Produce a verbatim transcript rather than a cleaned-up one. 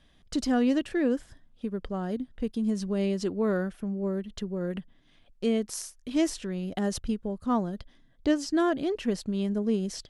"To tell you the truth," he replied, picking his way, as it were, from word to word, "its history, as people call it, does not interest me in the least.